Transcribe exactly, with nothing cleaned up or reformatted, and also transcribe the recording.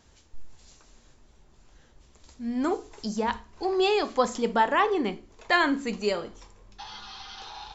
ну я умею после баранины танцы делать